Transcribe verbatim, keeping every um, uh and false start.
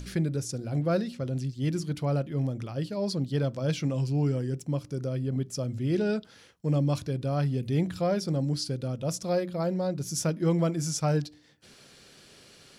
Ich finde das dann langweilig, weil dann sieht jedes Ritual halt irgendwann gleich aus und jeder weiß schon auch so, ja, jetzt macht er da hier mit seinem Wedel und dann macht er da hier den Kreis und dann muss der da das Dreieck reinmalen. Das ist halt, irgendwann ist es halt